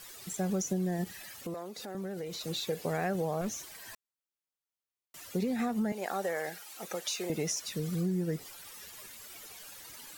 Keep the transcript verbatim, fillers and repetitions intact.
I was in a long-term relationship where I was. We didn't have many other opportunities to really